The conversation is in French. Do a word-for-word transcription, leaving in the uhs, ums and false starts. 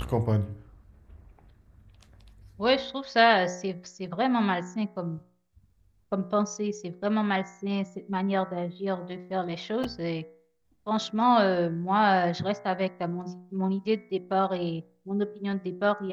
campagne. Ouais, je trouve ça, euh, c'est, c'est vraiment malsain comme, comme pensée. C'est vraiment malsain, cette manière d'agir, de faire les choses. Et franchement, euh, moi, euh, je reste avec euh, mon, mon idée de départ et mon opinion de départ.